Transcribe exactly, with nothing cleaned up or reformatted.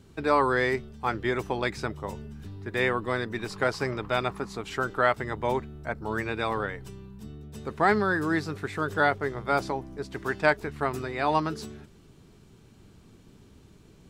Del Rey on beautiful Lake Simcoe. Today we're going to be discussing the benefits of shrink wrapping a boat at Marina del Rey. The primary reason for shrink wrapping a vessel is to protect it from the elements